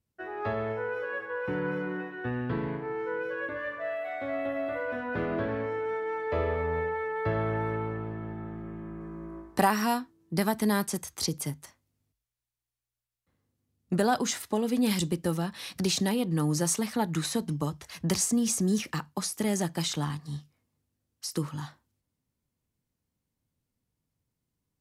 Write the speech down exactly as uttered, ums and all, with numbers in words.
Praha, devatenáct třicet. Byla už v polovině hřbitova, když najednou zaslechla dusot bot, drsný smích a ostré zakašlání. Stuhla.